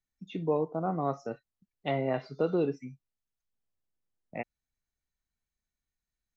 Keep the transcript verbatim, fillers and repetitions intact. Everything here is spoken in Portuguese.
Futebol tá na nossa. É assustador, assim.